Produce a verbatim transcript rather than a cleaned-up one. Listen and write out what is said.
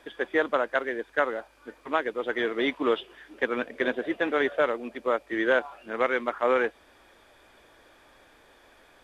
especial para carga y descarga, de forma que todos aquellos vehículos que, que necesiten realizar algún tipo de actividad en el barrio Embajadores